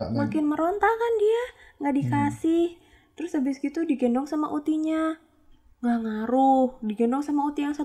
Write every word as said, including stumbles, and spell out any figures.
makin meronta kan dia, nggak dikasih. Hmm. Terus habis gitu digendong sama utinya, nggak ngaruh. Digendong sama uti yang satu